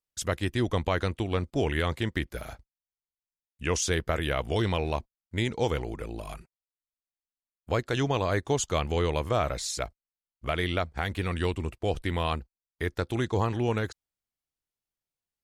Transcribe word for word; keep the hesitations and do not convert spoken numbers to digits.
Väki tiukan paikan tullen puoliaankin pitää. Jos ei pärjää voimalla, niin oveluudellaan. Vaikka Jumala ei koskaan voi olla väärässä, välillä hänkin on joutunut pohtimaan, että tulikohan luoneeksi